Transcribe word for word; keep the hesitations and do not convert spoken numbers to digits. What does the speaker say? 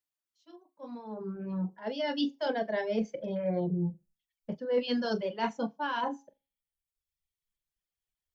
Yo como mm, había visto la otra vez, eh, estuve viendo The Last of Us.